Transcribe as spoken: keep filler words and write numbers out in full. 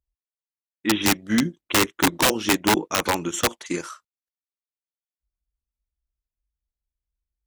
J'ai bu quelques gorgées d'eau avant de sortir.